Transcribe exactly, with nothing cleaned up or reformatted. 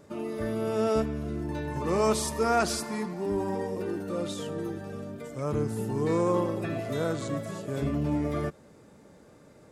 Μπροστά στην πόρτα σου θα έρθω για ζητιανία.